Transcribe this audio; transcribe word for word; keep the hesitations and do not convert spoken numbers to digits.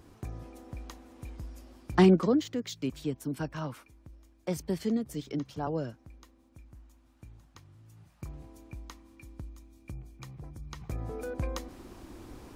Ein Grundstück steht hier zum Verkauf. Es befindet sich in Plaue.